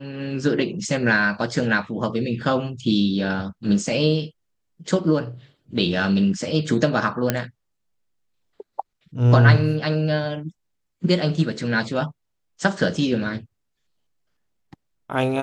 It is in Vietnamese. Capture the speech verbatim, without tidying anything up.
ừm, dự định xem là có trường nào phù hợp với mình không thì ờ, mình sẽ chốt luôn để ờ, mình sẽ chú tâm vào học luôn ạ. Còn Ừ. anh anh ờ, biết anh thi vào trường nào chưa? Sắp sửa thi rồi mà anh. anh